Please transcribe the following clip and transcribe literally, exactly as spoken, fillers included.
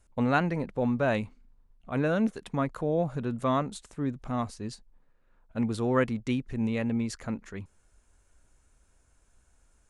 On landing at Bombay, I learned that my corps had advanced through the passes and was already deep in the enemy's country.